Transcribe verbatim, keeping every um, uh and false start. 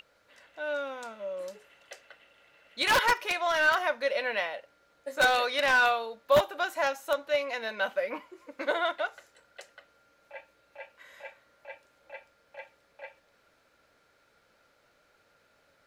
Oh. You don't have cable and I don't have good internet. So, you know, both of us have something and then nothing.